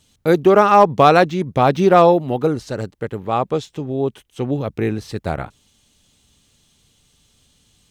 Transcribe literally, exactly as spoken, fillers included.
أتھۍ دوران آو بالاجی باجی راو مغل سرحد پٮ۪ٹھ واپس تہٕ ووت ژوۄہ اپریل ستارہ۔